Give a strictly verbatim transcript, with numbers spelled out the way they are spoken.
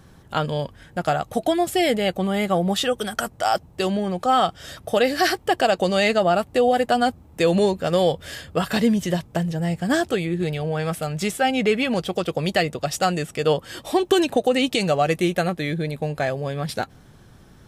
あの、だから、ここのせいでこの映画面白くなかったって思うのか、これがあったからこの映画笑って終われたなって思うかの分かれ道だったんじゃないかなというふうに思います。あの、実際にレビューもちょこちょこ見たりとかしたんですけど、本当にここで意見が割れていたなというふうに今回思いました。